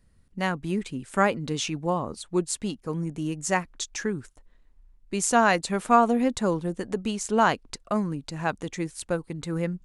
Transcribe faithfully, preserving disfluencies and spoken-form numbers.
Now Beauty, frightened as she was, would speak only the exact truth. Besides, her father had told her that the beast liked only to have the truth spoken to him.